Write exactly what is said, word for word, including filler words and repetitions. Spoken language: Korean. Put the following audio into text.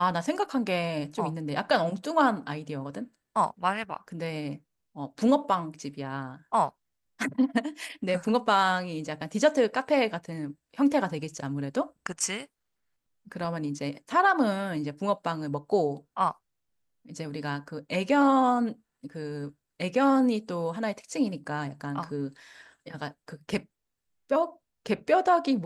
아, 나 생각한 게 좀 어, 있는데 약간 엉뚱한 아이디어거든? 어, 말해봐. 근데 어, 붕어빵 집이야. 어, 근데 붕어빵이 이제 약간 디저트 카페 같은 형태가 되겠지, 아무래도? 그치? 그러면 이제 사람은 이제 붕어빵을 먹고 어, 이제 우리가 그 애견 그 애견이 또 하나의 특징이니까 약간 어, 그 약간 그 개 뼈 개뼈다귀